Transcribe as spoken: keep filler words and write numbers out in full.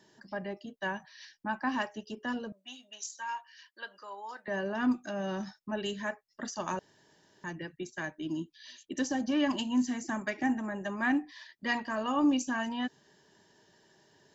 kepada kita, maka hati kita lebih bisa legowo dalam uh, melihat persoalan hadapi saat ini. Itu saja yang ingin saya sampaikan, teman-teman. Dan kalau misalnya